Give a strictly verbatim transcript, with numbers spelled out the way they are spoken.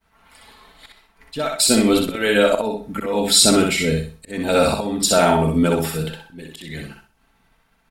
Jackson was buried at Oak Grove Cemetery in her hometown of Milford, Michigan.